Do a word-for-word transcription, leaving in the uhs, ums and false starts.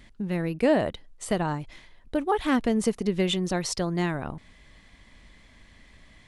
"Very good," said I. "But what happens if the divisions are still narrow?"